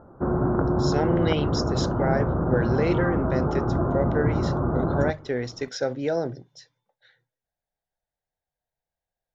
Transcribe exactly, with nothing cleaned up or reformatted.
Some names described were later invented to properties or characteristics of the element.